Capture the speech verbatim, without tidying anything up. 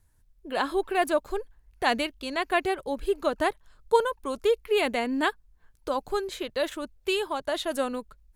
গ্রাহকরা যখন তাদের কেনাকাটার অভিজ্ঞতার কোনও প্রতিক্রিয়া দেন না, তখন সেটা সত্যিই হতাশাজনক।